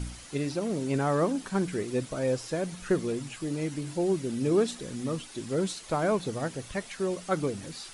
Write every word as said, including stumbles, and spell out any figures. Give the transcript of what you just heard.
It is only in our own country that by a sad privilege we may behold the newest and most diverse styles of architectural ugliness,